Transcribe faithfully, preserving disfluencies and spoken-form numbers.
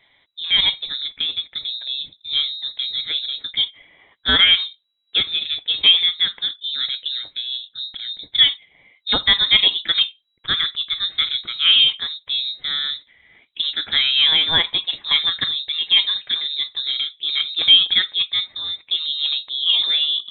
いやらしのスペインとにというので、の最初のが、ahora yo sé que está rezando y ahora que yo sé entrar, yo estaba en el rico de por lo que no sale de ahí, costiza, y lo que yo he guardado que fue la cabeza de ya nos conocen todo lo que era que de hecho que no nos que ni el día, güey.